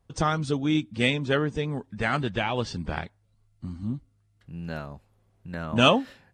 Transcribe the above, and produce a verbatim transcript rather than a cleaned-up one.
times a week, games, everything down to Dallas and back? Mm-hmm. No, no, no.